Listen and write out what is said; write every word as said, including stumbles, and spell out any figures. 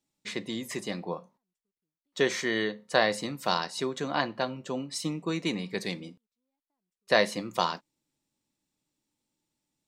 是第一次见过。这是在刑法修正案当中新规定的一个罪名。在刑法